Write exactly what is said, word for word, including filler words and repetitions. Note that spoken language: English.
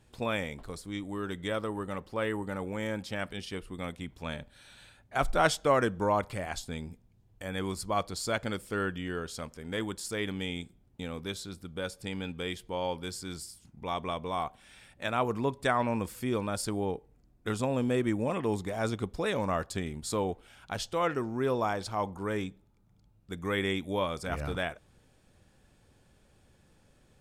playing because we, we're together. We're going to play. We're going to win championships. We're going to keep playing. After I started broadcasting, and it was about the second or third year or something, they would say to me, you know, this is the best team in baseball. This is blah, blah, blah. And I would look down on the field, and I said, well, there's only maybe one of those guys that could play on our team. So I started to realize how great the Great Eight was after yeah. that.